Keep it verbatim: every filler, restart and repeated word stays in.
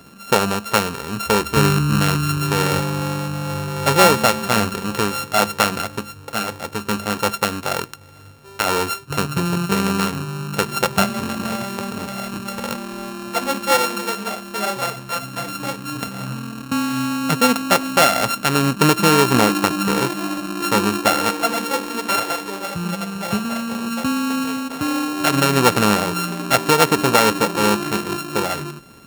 form of training, so it really makes the, as well as that challenging, because as done after uh, after sometimes I spend like hours thinking something and then take a step back and then like I think at first, I mean, the materials are more expensive, so there's that. I'm mainly working on else. I feel like it's a way of what the treatments to like